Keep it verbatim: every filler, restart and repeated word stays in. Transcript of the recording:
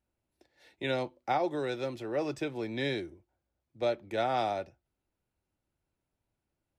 You know, algorithms are relatively new, but God